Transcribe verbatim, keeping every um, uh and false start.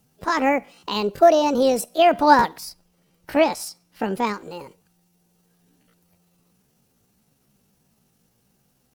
Potter and put in his earplugs. Chris from Fountain Inn.